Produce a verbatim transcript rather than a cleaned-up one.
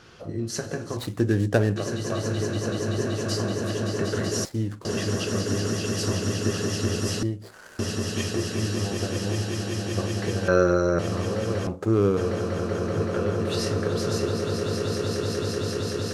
Une certaine quantité de vitamines dépressives, euh, on peut euh,